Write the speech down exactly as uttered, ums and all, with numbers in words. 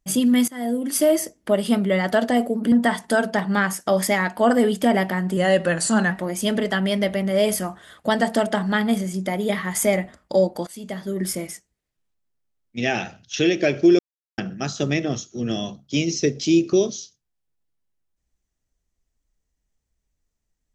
Decís mesa de dulces, por ejemplo, la torta de cumpleaños, ¿cuántas tortas más? O sea, acorde, viste, a la cantidad de personas, porque siempre también depende de eso. ¿Cuántas tortas más necesitarías hacer o cositas dulces? Mirá, yo le calculo más o menos unos quince chicos